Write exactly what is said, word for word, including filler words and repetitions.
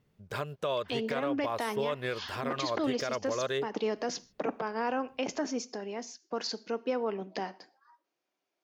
ସିଦ୍ଧାନ୍ତ En ଅଧିକାର Gran ବା Bretaña, ସ୍ୱନିର୍ଦ୍ଧାରଣ muchos ଅଧିକାର publicistas ବଳରେ patriotas propagaron estas historias por su propia voluntad.